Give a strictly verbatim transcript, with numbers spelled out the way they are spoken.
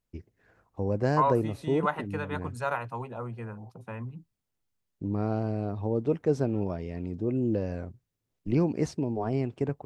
هو ده اه، في في ديناصور واحد كده كان. بياكل زرع طويل قوي كده، انت فاهمني؟ ما هو دول كذا نوع يعني، دول ليهم اسم معين كده